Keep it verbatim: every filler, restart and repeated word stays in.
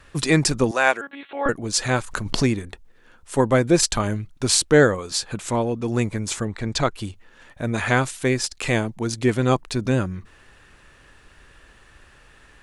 moved into the ladder before it was half completed, for by this time the Sparrows had followed the Lincolns from Kentucky, and the half-faced camp was given up to them.